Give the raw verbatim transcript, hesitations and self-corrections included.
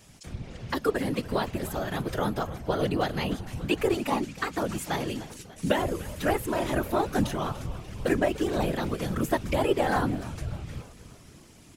Aku berhenti khawatir soal rambut rontok, walau diwarnai, dikeringkan, atau di-styling. Baru, Tresemme Hair Fall Control. Perbaiki helai rambut yang rusak dari dalam.